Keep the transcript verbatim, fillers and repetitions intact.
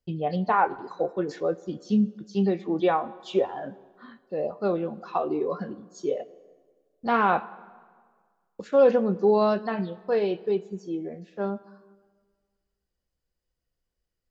你年龄大了以后，或者说自己经不经得住这样卷，对，会有这种考虑，我很理解。那我说了这么多，那你会对自己人生